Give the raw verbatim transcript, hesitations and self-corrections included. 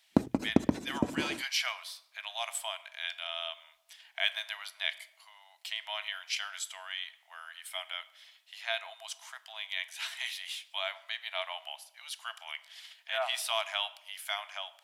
man, they were really good shows and a lot of fun. And um, and then there was Nick, who came on here and shared a story where he found out he had almost crippling anxiety. Well, maybe not almost. It was crippling. And yeah. he sought help. He found help.